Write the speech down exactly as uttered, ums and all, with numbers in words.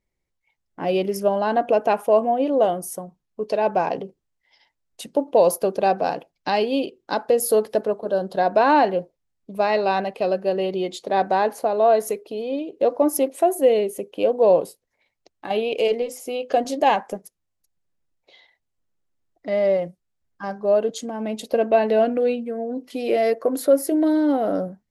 Aí eles vão lá na plataforma e lançam o trabalho. Tipo, posta o trabalho. Aí a pessoa que está procurando trabalho vai lá naquela galeria de trabalhos e fala: Ó, esse aqui eu consigo fazer, esse aqui eu gosto. Aí ele se candidata. É, agora, ultimamente, eu trabalhando em um que é como se fosse uma